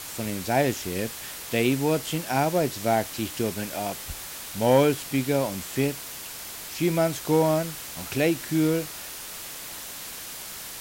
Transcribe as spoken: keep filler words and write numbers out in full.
van een Seilschiff, der wordt zijn arbeidswerktuigen op. Maulspieker und Fit, Schiemannskorn und Kleikühl